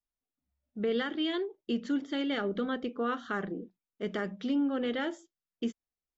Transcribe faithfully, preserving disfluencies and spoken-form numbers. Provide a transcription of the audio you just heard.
Belarrian itzultzaile automatikoa jarri, eta klingoneraz izena eman.